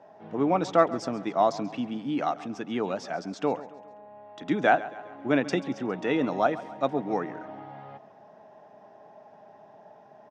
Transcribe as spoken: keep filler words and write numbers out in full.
but we want to start with some of the awesome PvE options that E O S has in store. To do that, we're going to take you through a day in the life of a warrior.